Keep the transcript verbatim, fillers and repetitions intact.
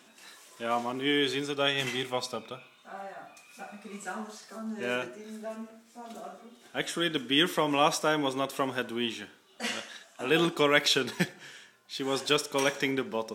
Ja, maar nu zien ze dat je geen bier vast hebt, hè. Ah ja, dat ik iets anders kan uh, yeah. bedienen dan van dat. Actually, the beer from last time was not from Hedwige. Uh, a little correction. She was just collecting the bottle.